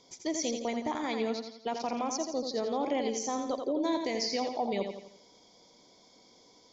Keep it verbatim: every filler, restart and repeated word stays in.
de cincuenta años, la farmacia funcionó realizando una atención homeopática.